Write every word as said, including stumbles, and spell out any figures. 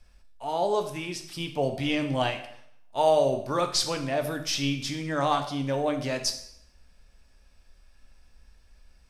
all of these people being like, oh, Brooks would never cheat, junior hockey, no one gets.